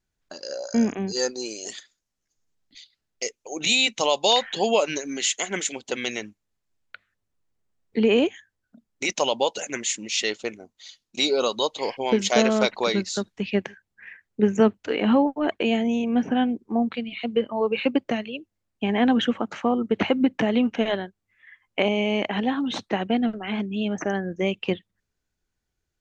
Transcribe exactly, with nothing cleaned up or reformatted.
م-م. يعني وليه طلبات، هو إن مش احنا مش مهتمين. ليه؟ ليه طلبات احنا مش مش شايفينها. ليه ايرادات هو هو مش عارفها بالظبط كويس. بالظبط كده. بالظبط. هو يعني مثلا ممكن يحب، هو بيحب التعليم. يعني انا بشوف اطفال بتحب التعليم فعلا. آه، اهلها مش تعبانه معاها ان هي مثلا تذاكر